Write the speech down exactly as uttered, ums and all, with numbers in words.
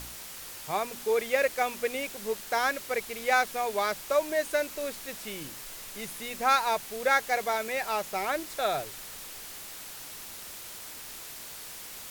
हम कोरियर कंपनीक भुगतान प्रक्रियासँ वास्तवमे सन्तुष्ट छी। ई सीधा आ पूरा करबामे आसान छल।